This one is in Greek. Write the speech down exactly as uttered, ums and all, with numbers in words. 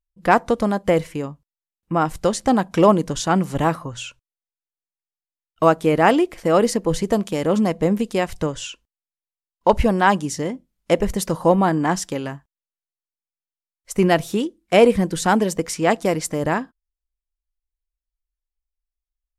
κάτω τον ατέρφιο, μα αυτός ήταν ακλόνητος σαν βράχος. Ο Ακεράλικ θεώρησε πως ήταν καιρός να επέμβει και αυτός. Όποιον άγγιζε, έπεφτε στο χώμα ανάσκελα. Στην αρχή έριχνε τους άντρες δεξιά και αριστερά,